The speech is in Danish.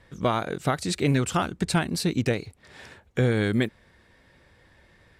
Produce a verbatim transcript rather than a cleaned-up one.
var faktisk en neutral betegnelse i dag. Øh, men